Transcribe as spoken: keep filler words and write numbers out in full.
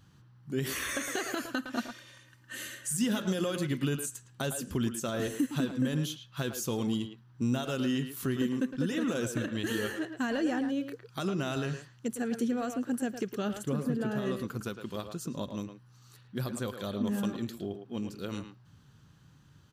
Nee. Sie hat mehr Leute geblitzt als die Polizei. Halb Mensch, halb Sony. Natalie frigging Lebler ist mit mir hier. Hallo Yannick. Hallo Nale. Jetzt habe ich dich aber aus dem Konzept gebracht. Du hast mich total leid. aus dem Konzept gebracht, das ist in Ordnung. Wir hatten es ja auch gerade noch ja. von Intro und ähm,